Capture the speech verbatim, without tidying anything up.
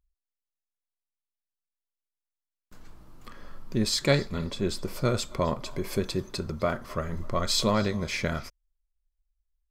The escapement is the first part to be fitted to the back frame by sliding the shaft